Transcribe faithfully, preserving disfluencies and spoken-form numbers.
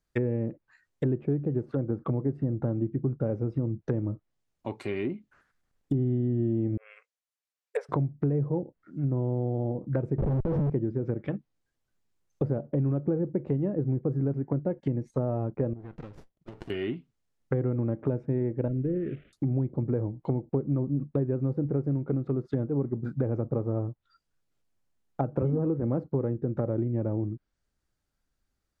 Eh, el hecho de que haya estudiantes como que sientan dificultades hacia un tema Ok. y es complejo no darse cuenta sin que ellos se acerquen. O sea, en una clase pequeña es muy fácil darse cuenta quién está quedándose atrás, Ok. pero en una clase grande es muy complejo. Como pu- no, la idea es no centrarse nunca en un solo estudiante porque pues, dejas atrás a, atrasas a los demás por intentar alinear a uno.